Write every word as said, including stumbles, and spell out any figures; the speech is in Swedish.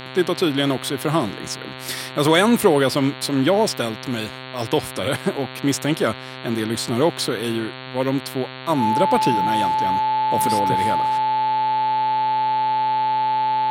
och tydligen också i förhandlingsrum. Alltså en fråga som, som jag har ställt mig allt oftare och misstänker jag en del lyssnare också är ju vad de två andra partierna egentligen har för roll i det hela.